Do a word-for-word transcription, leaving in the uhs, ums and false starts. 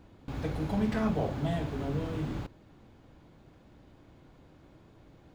แต่กูก็ไม่กล้าบอกแม่กูนะเว้ย